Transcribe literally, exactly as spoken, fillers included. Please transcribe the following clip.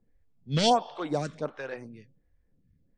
मौत को याद करते रहेंगे।